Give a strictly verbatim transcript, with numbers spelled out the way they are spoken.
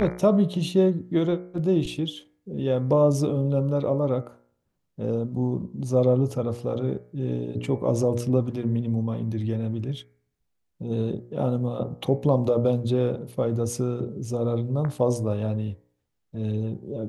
Evet, tabii kişiye göre değişir. Yani bazı önlemler alarak e, bu zararlı tarafları e, çok azaltılabilir, minimuma indirgenebilir. E, Yani ama toplamda bence faydası zararından fazla. Yani e,